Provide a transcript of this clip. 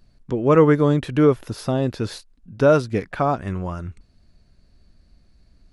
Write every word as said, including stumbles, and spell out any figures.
But what are we going to do if the scientist does get caught in one?